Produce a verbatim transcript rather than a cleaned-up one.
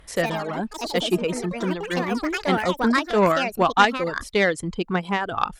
said Ella, as she hastened from the room and opened the door while I go upstairs and take my hat off.